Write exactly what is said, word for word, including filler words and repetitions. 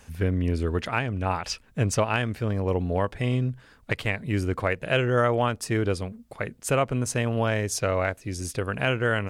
Vim user, which I am not. And so I am feeling a little more pain. I can't use the quite the editor I want to. It doesn't quite set up in the same way. So I have to use this different editor. And